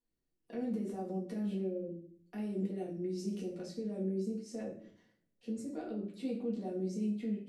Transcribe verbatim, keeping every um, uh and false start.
Un des avantages euh, à aimer la musique, hein, parce que la musique, ça, je ne sais pas, euh, tu écoutes la musique, tu,